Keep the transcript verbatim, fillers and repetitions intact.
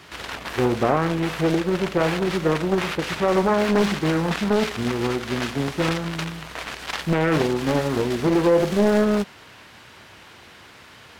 Goodbye, Kelly, with a Charlie, with a double, with a six, all the while, make a dear one to wait, and your words in the distance. Merrow, merrow, will the weather blue.